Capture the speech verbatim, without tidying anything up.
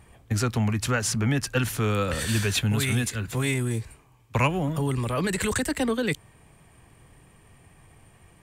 اكزاكتومون اللي تباع سبعمية ألف اللي بعت منه سبعمية ألف. وي وي برافو. اول مره، ما ديك الوقيته كانوا غير